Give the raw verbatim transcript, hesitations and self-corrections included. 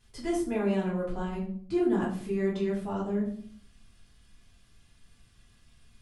To this Mariana replied, "Do not fear, dear father.